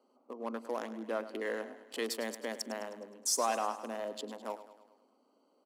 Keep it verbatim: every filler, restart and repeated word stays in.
the wonderful angry duck here, chase Vance Vance man, and then slide off an edge, and then he'll